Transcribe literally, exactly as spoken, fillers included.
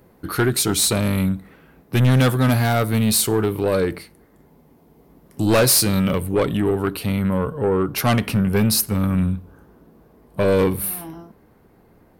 The critics are saying, then you're never going to have any sort of like lesson of what you overcame, or, or trying to convince them of